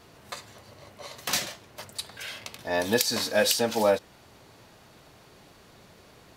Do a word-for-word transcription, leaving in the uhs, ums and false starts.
And this is as simple as